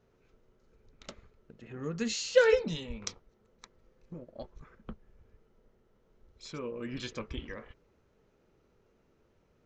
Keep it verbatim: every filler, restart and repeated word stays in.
The hero, The Shining. Aww. So you just don't get your